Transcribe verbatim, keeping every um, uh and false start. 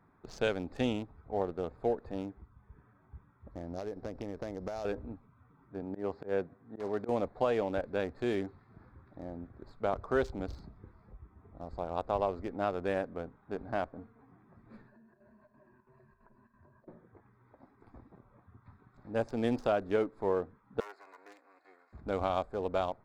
the seventeenth or the fourteenth, and I didn't think anything about it. And then Neil said, yeah, we're doing a play on that day too, and it's about Christmas. I was like, well, I thought I was getting out of that, but it didn't happen. And that's an inside joke for those in the meeting who know how I feel about